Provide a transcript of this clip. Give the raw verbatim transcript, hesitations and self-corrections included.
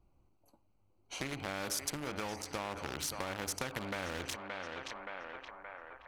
She has two adult daughters by her second marriage.